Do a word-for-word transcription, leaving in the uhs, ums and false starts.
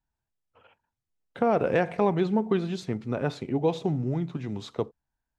Cara, é aquela mesma coisa de sempre, né? É assim, eu gosto muito de música